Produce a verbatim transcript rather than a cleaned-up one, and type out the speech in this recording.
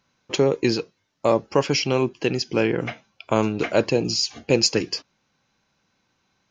His daughter is a professional tennis player and attends Penn State.